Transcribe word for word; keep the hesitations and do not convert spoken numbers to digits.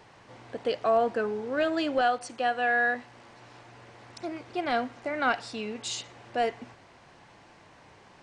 but they all go really well together. And, you know, they're not huge, but